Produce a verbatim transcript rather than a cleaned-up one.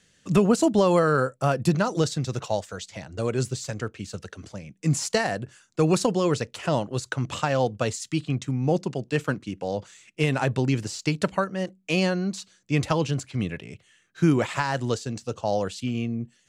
The whistleblower uh, did not listen to the call firsthand, though it is the centerpiece of the complaint. Instead, the whistleblower's account was compiled by speaking to multiple different people in, I believe, the State Department and the intelligence community who had listened to the call or seen